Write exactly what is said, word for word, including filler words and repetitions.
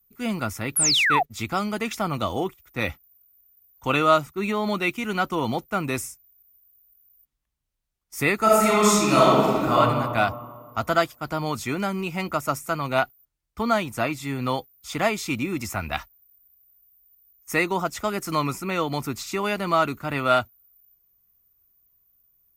保育園が再開して時間ができたのが大きくて、これは副業もできるなと思ったんです。生活様式が大きく変わる中、働き方も柔軟に変化させたのが、都内在住の白石隆二さんだ。生後はちかげつの娘を持つ父親でもある彼は、